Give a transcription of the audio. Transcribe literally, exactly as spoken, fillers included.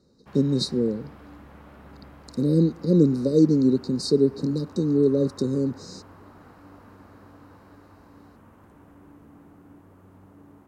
in this world. And I'm, I'm inviting you to consider connecting your life to him